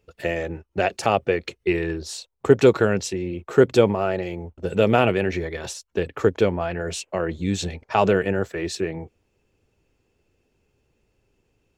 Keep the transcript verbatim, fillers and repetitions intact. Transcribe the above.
And that topic is cryptocurrency, crypto mining, the, the amount of energy, I guess, that crypto miners are using, how they're interfacing